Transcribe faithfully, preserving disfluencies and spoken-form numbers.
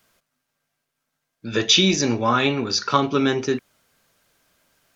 The cheese and wine was complimented.